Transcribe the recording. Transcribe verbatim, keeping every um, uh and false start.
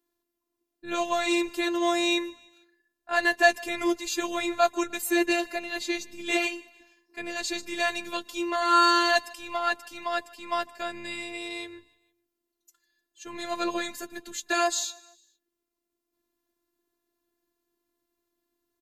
לא רואים, כן רואים. אנא תעדכנו אותי שרואים והכל בסדר, כנראה שיש דיליי. כנראה שיש דיליי, אני כבר כמעט, כמעט, כמעט, כמעט כאן... שומעים אבל רואים קצת מטושטש.